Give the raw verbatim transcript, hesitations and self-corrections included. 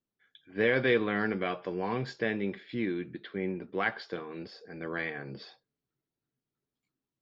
There they learn about the long-standing feud between the Blackstones and the Rands.